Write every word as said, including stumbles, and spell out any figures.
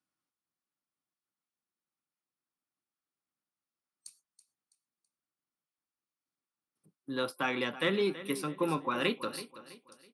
Los tagliatelle, que son como cuadritos.